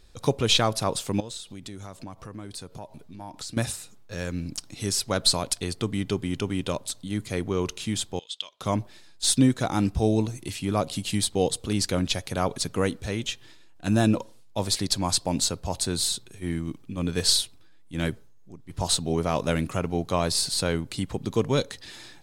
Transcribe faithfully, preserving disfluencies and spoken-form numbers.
A couple of shout outs from us. We do have my promoter, Mark Smith. Um, his website is w w w dot u k world q sports dot com. Snooker and pool, if you like your Q Sports, please go and check it out. It's a great page. And then obviously to my sponsor, Potters, who none of this, you know, would be possible without their incredible guys. So keep up the good work.